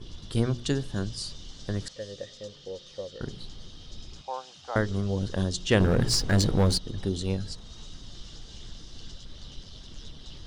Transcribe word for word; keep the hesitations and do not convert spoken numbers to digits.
came up to the fence and extended a handful of strawberries, for his gardening was as generous as it was enthusiastic.